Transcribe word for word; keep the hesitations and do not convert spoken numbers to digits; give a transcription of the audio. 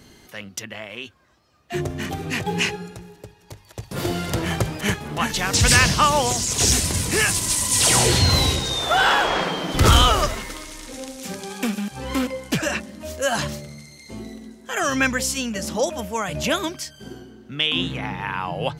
thing today. Watch out for that hole! I don't remember seeing this hole before I jumped. Meow.